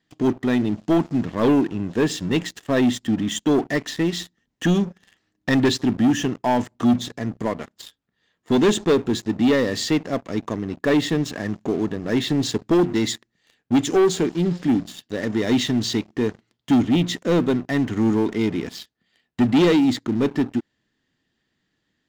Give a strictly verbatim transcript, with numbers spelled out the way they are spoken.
Port play an important role in this next phase to restore access to and distribution of goods and products. For this purpose, the D A has set up a communications and coordination support desk, which also includes the aviation sector, to reach urban and rural areas. The D A is committed to